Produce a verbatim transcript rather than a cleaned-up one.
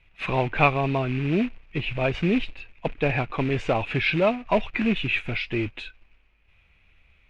Frau Karamanou, ich weiß nicht, ob der Herr Kommissar Fischler auch Griechisch versteht.